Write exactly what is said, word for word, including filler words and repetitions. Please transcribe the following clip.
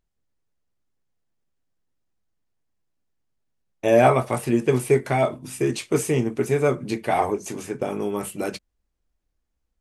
É, ela facilita você, ca- você, tipo assim, não precisa de carro se você tá numa cidade.